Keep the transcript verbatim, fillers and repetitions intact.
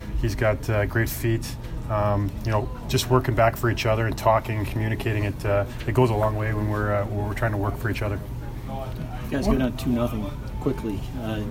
He's got uh, great feet. Um, you know, just working back for each other and talking and communicating, it uh, it goes a long way when we're uh, when we're trying to work for each other. You guys go down two nothing quickly. Uh,